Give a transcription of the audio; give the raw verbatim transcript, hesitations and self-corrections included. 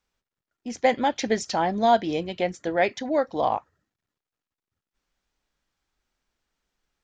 He spent much of his time lobbying against the right-to-work law.